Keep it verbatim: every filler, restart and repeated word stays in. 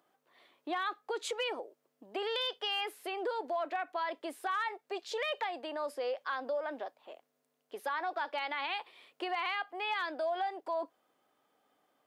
यहाँ कुछ भी हो, दिल्ली के सिंधु बॉर्डर पर किसान पिछले कई दिनों से आंदोलनरत है। किसानों का कहना है कि वह अपने आंदोलन को